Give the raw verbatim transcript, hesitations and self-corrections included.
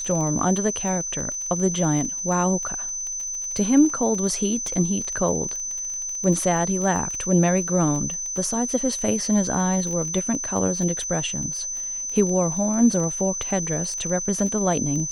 storm under the character of the giant Waoka. To him cold was heat, and heat cold. When sad he laughed, when merry groaned. The sides of his face and his eyes were of different colors and expressions. He wore horns or a forked headdress to represent the lightning,